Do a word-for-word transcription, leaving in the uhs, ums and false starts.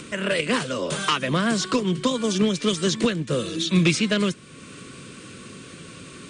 regalo. Además, con todos nuestros descuentos. Visita nuestra...